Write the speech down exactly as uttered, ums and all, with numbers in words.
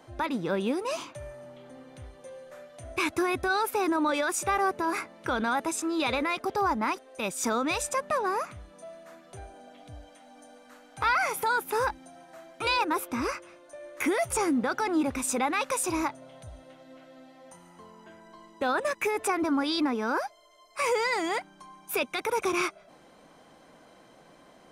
ぱり余裕ね。たとえ当世の催しだろうと、この私にやれないことはないって証明しちゃったわ。ああ、そうそう。ねえマスター、クーちゃんどこにいるか知らないかしら。どのクーちゃんでもいいのよ。ううん、せっかくだから